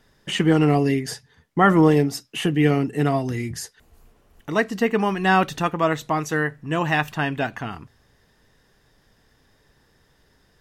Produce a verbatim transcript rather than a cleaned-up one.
should be owned in all leagues. Marvin Williams should be owned in all leagues. I'd like to take a moment now to talk about our sponsor, no halftime dot com.